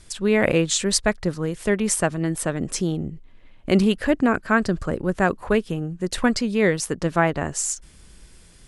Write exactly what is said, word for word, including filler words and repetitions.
We are aged respectively thirty-seven and seventeen, and he could not contemplate without quaking the twenty years that divide us.